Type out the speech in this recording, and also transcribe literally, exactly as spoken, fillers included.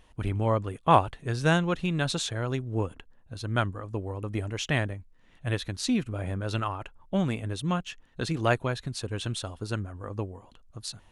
What he morally ought is then what he necessarily would, as a member of the world of the understanding, and is conceived by him as an ought only inasmuch as he likewise considers himself as a member of the world of sense.